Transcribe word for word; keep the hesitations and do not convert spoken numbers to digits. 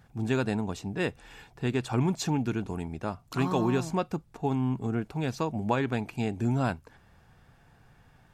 문제가 되는 것인데 되게 젊은 층들을 노립니다. 그러니까 아. 오히려 스마트폰을 통해서 모바일 뱅킹에 능한